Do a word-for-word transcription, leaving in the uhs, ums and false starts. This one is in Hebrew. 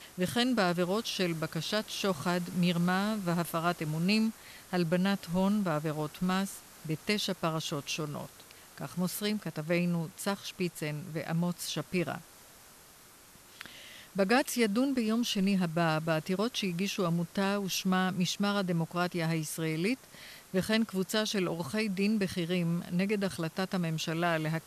וכן בעבירות של בקשת שוחד, מרמה והפרת אמונים, הלבנת הון בעבירות מס, בתשע פרשות שונות. כך מוסרים כתבינו צח שפיצן ואמוץ שפירא. בג"ץ ידון ביום שני הבא בעתירות שהגישו עמותה ושמה משמר הדמוקרטיה הישראלית, וכן קבוצה של עורכי דין בכירים נגד החלטת הממשלה להקים